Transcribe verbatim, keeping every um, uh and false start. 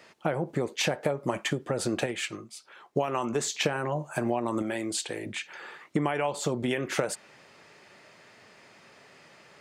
I hope you'll check out my two presentations, one on this channel and one on the main stage. You might also be interested